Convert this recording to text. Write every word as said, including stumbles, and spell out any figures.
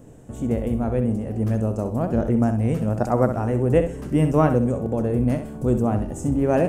ရှိတယ်အိမ်မှာပဲနေနေအပြင်မဲ့တော့တော့เนาะကျွန်တော်အိမ်မှာနေကျွန်တော်အောက်ကတားလေးဝတ်တယ်ပြင်သွားတယ်လို့မျိုးအပေါ်ပေါ်လေးနဲ့ဝတ်သွားတယ်အဆင်ပြေပါတယ်